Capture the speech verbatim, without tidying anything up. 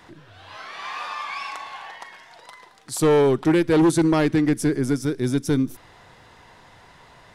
So today Telugu cinema, I think it's is it's is it's in